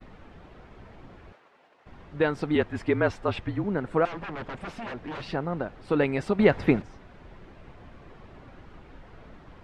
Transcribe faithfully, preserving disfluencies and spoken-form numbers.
Den sovjetiske mästarspionen får aldrig något officiellt erkännande så länge Sovjet finns.